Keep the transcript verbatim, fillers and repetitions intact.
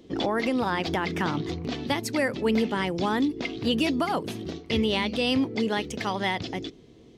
Oregon Live dot com. That's where when you buy one, you get both. In the ad game, we like to call that a